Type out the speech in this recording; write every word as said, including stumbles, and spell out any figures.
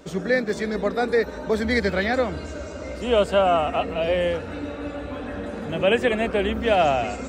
Suplente, siendo importante, ¿vos sentís que te extrañaron? Sí, o sea, eh, me parece que en esta Olimpia